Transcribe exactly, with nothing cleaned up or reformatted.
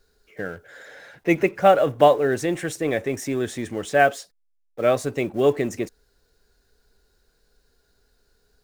here. I think the cut of Butler is interesting. I think Sealer sees more saps, but I also think Wilkins gets